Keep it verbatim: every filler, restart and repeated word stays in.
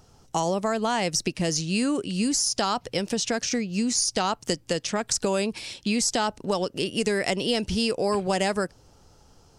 all of our lives, because you you stop infrastructure, you stop the, the trucks going, you stop, well, either an E M P or whatever